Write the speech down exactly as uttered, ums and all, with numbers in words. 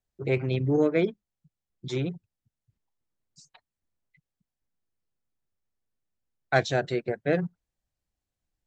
एक नींबू हो गई जी। अच्छा ठीक है फिर।